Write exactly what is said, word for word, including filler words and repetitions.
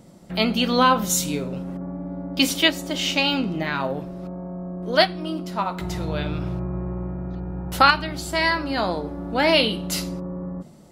And he loves you. He's just ashamed now. Let me talk to him. Father Samuel, wait!